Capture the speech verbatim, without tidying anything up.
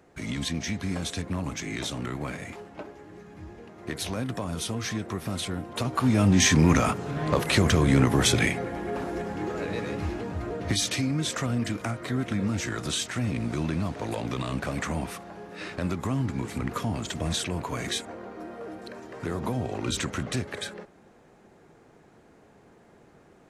using G P S technology is underway. It's led by Associate Professor Takuya Nishimura of Kyoto University. His team is trying to accurately measure the strain building up along the Nankai Trough and the ground movement caused by slowquakes. Their goal is to predict